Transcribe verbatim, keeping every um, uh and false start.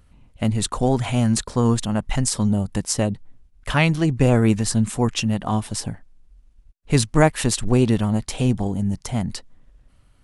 and his cold hands closed on a pencil note that said, "Kindly bury this unfortunate officer." His breakfast waited on a table in the tent.